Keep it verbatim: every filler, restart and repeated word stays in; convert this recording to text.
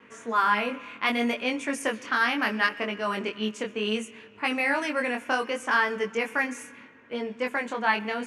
slide. And in the interest of time, I'm not going to go into each of these. Primarily, we're going to focus on the difference in differential diagnosis